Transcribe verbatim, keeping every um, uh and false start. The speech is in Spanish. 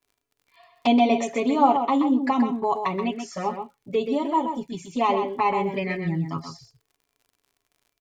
En el exterior hay un campo anexo de hierba artificial para entrenamientos.